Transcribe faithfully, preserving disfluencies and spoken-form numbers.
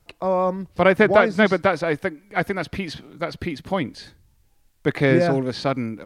Um, but I think that, no, but that's I think I think that's Pete's that's Pete's point, because yeah. all of a sudden